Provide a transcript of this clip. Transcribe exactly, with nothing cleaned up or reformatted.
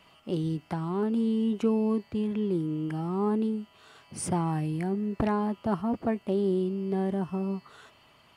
एतानि ज्योतिर्लिंगानि सायं प्रातः पठेन्नरः